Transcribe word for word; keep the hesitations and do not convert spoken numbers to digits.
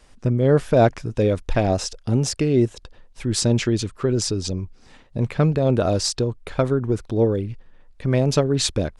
The mere fact that they have passed unscathed through centuries of criticism and come down to us still covered with glory commands our respect